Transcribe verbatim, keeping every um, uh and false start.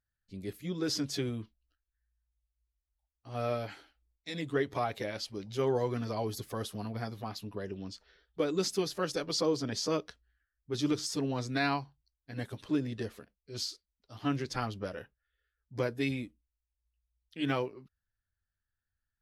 If you listen to uh, any great podcast, but Joe Rogan is always the first one. I'm going to have to find some greater ones. But listen to his first episodes and they suck. But you listen to the ones now and they're completely different. It's a hundred times better. But the, you know,